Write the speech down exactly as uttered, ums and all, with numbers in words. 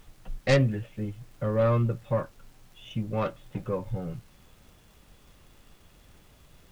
Endlessly around the park, she wants to go home.